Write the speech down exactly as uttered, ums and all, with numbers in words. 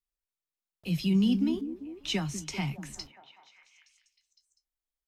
If you need me, just text.